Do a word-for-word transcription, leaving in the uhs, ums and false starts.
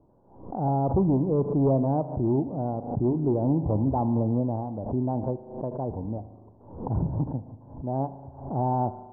ผู้หญิงเอเชียนะผิวผิวเหลืองผมดำอะไรเงี้ยนะแบบที่นั่งใกล้ๆผมเนี่ยนะ